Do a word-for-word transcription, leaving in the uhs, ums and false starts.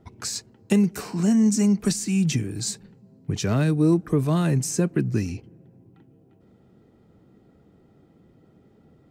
and cleansing procedures, which I will provide separately.